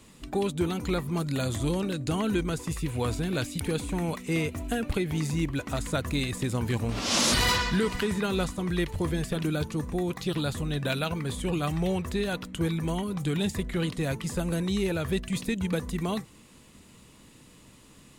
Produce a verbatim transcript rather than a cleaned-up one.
À cause de l'enclavement de la zone, dans le massif voisin, la situation est imprévisible à Saké et ses environs. Le président de l'Assemblée provinciale de la Chopo tire la sonnette d'alarme sur la montée actuellement de l'insécurité à Kisangani et la vétusté du bâtiment.